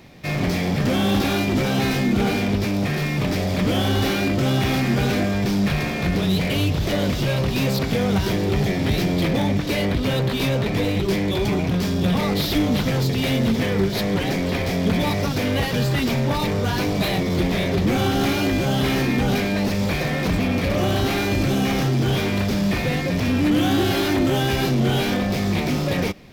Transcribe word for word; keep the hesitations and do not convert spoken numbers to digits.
Girl, I know you won't get luckier the way you'll go. Your horseshoes rusty and your mirrors cracked. You walk on the ladders, then you walk right back. You better run, run, run. Run, run, run. You better run, run, run.